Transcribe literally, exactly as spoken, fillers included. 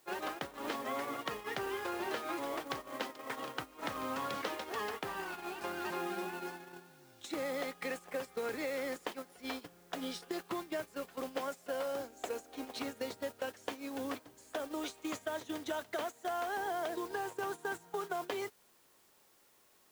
Ce crezi că-ți doresc eu ții? Nici de cum viață frumoasă, să schimbi cincizeci de taxiuri, să nu știi să ajungi acasă. Dumnezeu să spună mie